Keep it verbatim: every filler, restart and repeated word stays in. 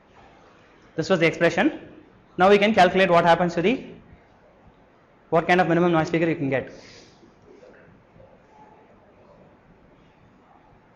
This was the expression. Now we can calculate what happens to the, what kind of minimum noise figure you can get.